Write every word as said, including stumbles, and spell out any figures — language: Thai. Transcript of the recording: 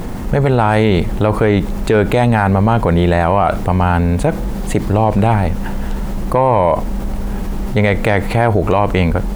ไม่เป็นไรเราเคยเจอแก้งานมามากกว่านี้แล้วอ่ะประมาณสักสิบรอบได้ก็ยังไงแกแค่หกรอบเองก็